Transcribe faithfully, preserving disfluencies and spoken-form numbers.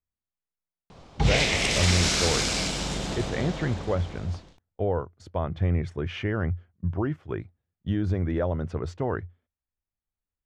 That's a neat story. It's answering questions or spontaneously sharing briefly using the elements of a story.